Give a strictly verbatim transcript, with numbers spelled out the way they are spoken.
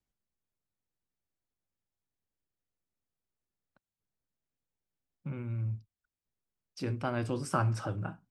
嗯，简单来说是三层啊。